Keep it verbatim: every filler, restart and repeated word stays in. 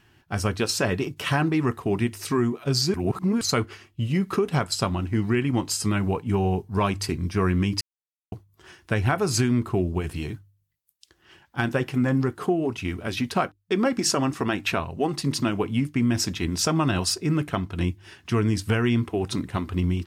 As I just said, it can be recorded through a Zoom. So you could have someone who really wants to know what you're writing during meetings. They have a Zoom call with you, and they can then record you as you type. It may be someone from H R wanting to know what you've been messaging someone else in the company during these very important company meetings.